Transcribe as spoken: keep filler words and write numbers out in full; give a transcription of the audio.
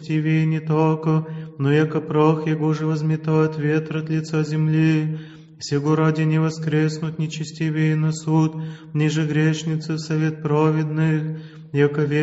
Тебе не только, но яко прах, его же возметает ветер от лица земли. Сего ради не воскреснут нечестивее на суд, ниже грешницы в совет праведных, яко